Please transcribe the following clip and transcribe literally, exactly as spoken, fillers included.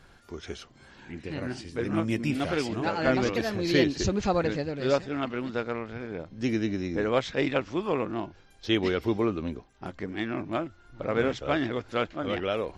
pues eso, integrarse, no, no, mimetizarse. Una pregunta, ¿no? Además quedan muy bien, sí, sí. Son muy favorecedores. ¿Puedo hacer una pregunta a Carlos Herrera? Digue, digue, digue. ¿Pero vas a ir al fútbol o no? Sí, voy al fútbol el domingo. Ah, que menos mal, para ver a España contra España. Claro.